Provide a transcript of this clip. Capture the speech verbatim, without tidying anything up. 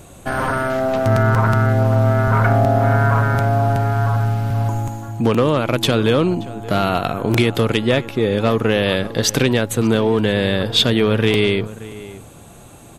Bueno, arratsaldeon eta ongi etorriak gaur estreinatzen dugun saio berri